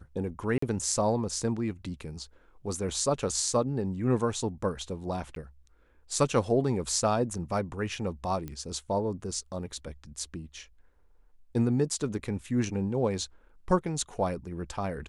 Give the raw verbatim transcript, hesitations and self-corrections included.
in a grave and solemn assembly of deacons, was there such a sudden and universal burst of laughter, such a holding of sides and vibration of bodies as followed this unexpected speech. In the midst of the confusion and noise, Perkins quietly retired,